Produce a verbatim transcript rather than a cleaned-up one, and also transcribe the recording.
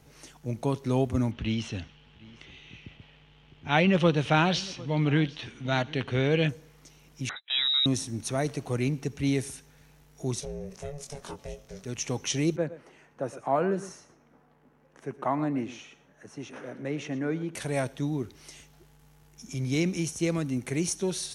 und Gott loben und preisen. Einer der Vers, den wir heute werden hören, ist aus dem zweiten Korintherbrief, aus dem fünften Kapitel. Dort steht geschrieben, dass alles vergangen ist. Es ist, man ist eine neue Kreatur. In jedem ist jemand in Christus,